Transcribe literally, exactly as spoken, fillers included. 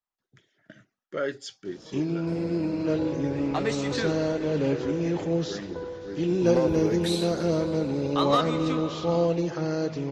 إن الإنسان لفي خسر إلا الذين آمنوا وعملوا الصالحات